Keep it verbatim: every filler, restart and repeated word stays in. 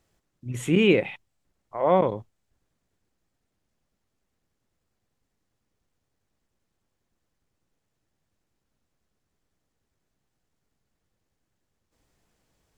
بيسيح. اه.